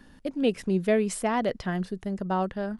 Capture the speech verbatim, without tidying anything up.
It makes me very sad at times to think about her.